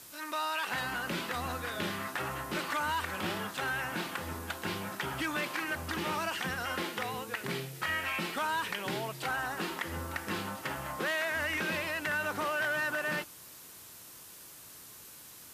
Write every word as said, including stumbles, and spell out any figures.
But I had a dog crying all the time. You ain't looking but I had a dog crying all the time. Well, you ain't never caught a rabbit.